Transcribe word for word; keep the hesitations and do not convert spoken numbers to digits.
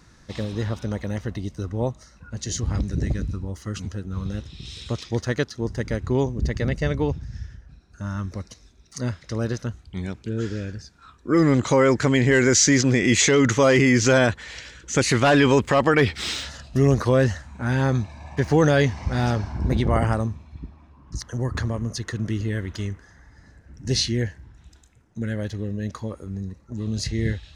Like, uh, they have to make an effort to get to the ball. It just so happened that they get the ball first and put it on net. But we'll take it. We'll take a goal. We'll take any kind of goal. Um, but uh, delighted now. Yep. Really delighted. Ronan Coyle coming here this season, he showed why he's uh, such a valuable property. Ronan Coyle. Um, before now, um, Mickey Barr had him. Work commitments, he couldn't be here every game. This year, whenever I took over, I mean, Ronan's here.